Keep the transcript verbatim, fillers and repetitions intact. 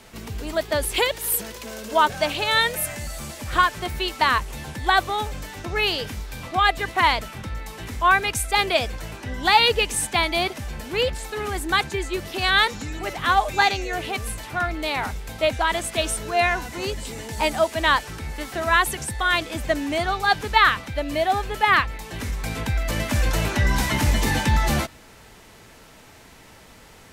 We lift those hips, walk the hands, hop the feet back. Level three, quadruped. Arm extended, leg extended. Reach through as much as you can without letting your hips turn there. They've got to stay square, reach, and open up. The thoracic spine is the middle of the back, the middle of the back.